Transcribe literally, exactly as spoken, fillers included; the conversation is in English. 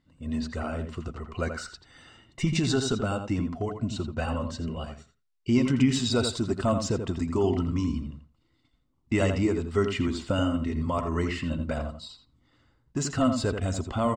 in his Guide for the Perplexed, teaches us about the importance of balance in life. He introduces us to the concept of the golden mean, the idea that virtue is found in moderation and balance. This concept has a powerful